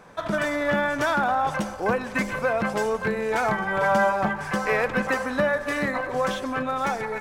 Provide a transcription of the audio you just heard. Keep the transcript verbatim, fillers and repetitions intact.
ولدك فاقوا بيا يا بنت بلادي واش من رايك